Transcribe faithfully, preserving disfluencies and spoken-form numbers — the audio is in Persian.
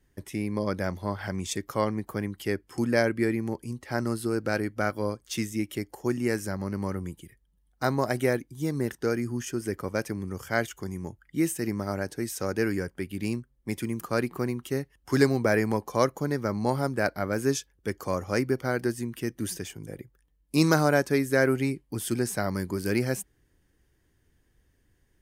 ما آدم ها همیشه کار میکنیم که پول در بیاریم و این تنازع برای بقا چیزیه که کلی از زمان ما رو میگیره. اما اگر یه مقداری هوش و ذکاوتمون رو خرج کنیم و یه سری مهارت‌های ساده رو یاد بگیریم، میتونیم کاری کنیم که پولمون برای ما کار کنه و ما هم در عوضش به کارهایی بپردازیم که دوستشون داریم. این مهارت‌های ضروری اصول سرمایه‌گذاری هست